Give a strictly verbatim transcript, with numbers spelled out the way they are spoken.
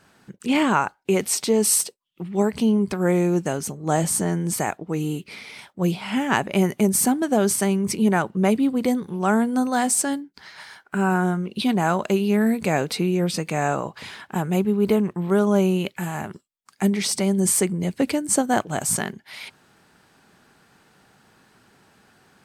yeah, it's just working through those lessons that we we have. And, and some of those things, you know, maybe we didn't learn the lesson, um, you know, a year ago, two years ago. Uh, maybe we didn't really uh, understand the significance of that lesson.